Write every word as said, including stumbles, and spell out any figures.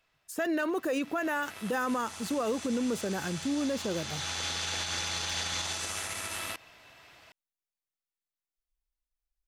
sannan muka yi kwana dama zuwa rukunin masana'antu na Sharaɗa.